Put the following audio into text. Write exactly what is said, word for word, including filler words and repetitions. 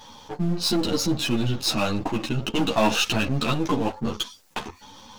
sind als natürliche Zahlen kodiert und aufsteigend angeordnet.